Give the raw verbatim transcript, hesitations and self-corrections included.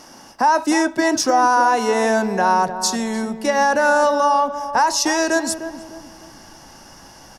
Have you been trying not to get along? I shouldn't